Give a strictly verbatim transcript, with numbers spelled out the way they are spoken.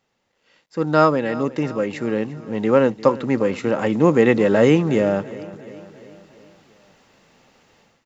So now when I know things about insurance, when they want to talk to me about insurance, I know whether they're lying, they're